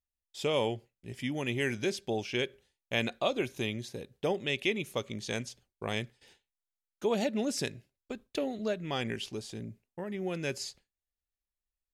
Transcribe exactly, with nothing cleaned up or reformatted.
So, if you want to hear this bullshit and other things that don't make any fucking sense, Brian, go ahead and listen. But don't let minors listen, or anyone that's